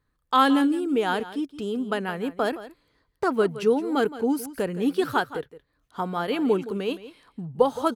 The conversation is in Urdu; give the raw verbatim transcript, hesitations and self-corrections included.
عالمی معیار کی ٹیم بنانے پر توجہ مرکوز کرنے کی خاطر ہمارے ملک میں بہت